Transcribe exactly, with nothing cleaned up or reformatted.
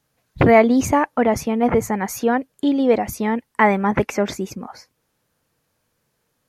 Realiza oraciones de sanación y liberación además de exorcismos.